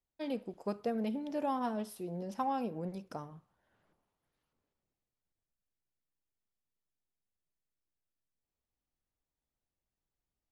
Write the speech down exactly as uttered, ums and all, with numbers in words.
헷갈리고 그것 때문에 힘들어할 수 있는 상황이 오니까.